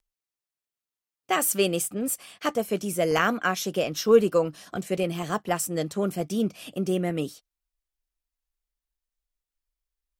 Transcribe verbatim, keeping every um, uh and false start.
Das wenigstens hat er für diese lahmarschige Entschuldigung und für den herablassenden Ton verdient, indem er mich